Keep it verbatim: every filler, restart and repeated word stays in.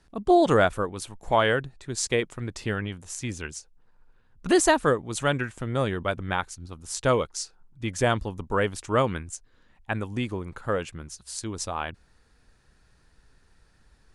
A bolder effort was required to escape from the tyranny of the Caesars. But this effort was rendered familiar by the maxims of the Stoics, the example of the bravest Romans, and the legal encouragements of suicide.